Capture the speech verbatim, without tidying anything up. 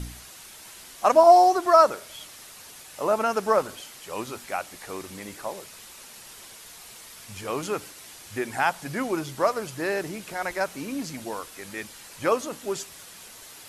Out of all the brothers, eleven other brothers, Joseph got the coat of many colors. Joseph didn't have to do what his brothers did. He kind of got the easy work. And did. Joseph was